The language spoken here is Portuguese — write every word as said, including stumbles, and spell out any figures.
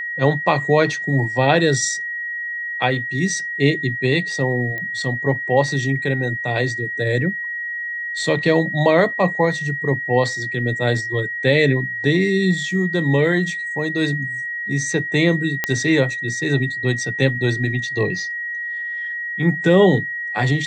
É um pacote com várias I Ps e I P, que são, são propostas de incrementais do Ethereum. Só que é o maior pacote de propostas incrementais do Ethereum desde o The Merge, que foi em, dois, em setembro, dezesseis, acho que dezesseis a vinte e dois de setembro de dois mil e vinte e dois. Então, a gente